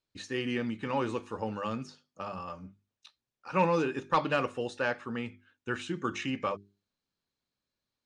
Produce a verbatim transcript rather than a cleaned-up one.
Stadium. You can always look for home runs. Um, I don't know that it's probably not a full stack for me. They're super cheap out